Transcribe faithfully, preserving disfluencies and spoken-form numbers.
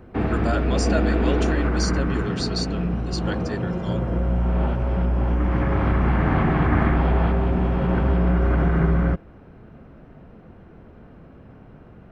The acrobat must have a well-trained vestibular system, the spectator thought.